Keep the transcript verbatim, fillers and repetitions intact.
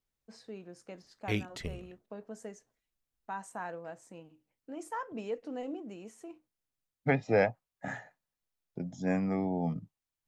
Os filhos que eles ficaram na eighteen. U T I, o que foi que vocês passaram assim? Nem sabia, tu nem me disse. Pois é. Tô dizendo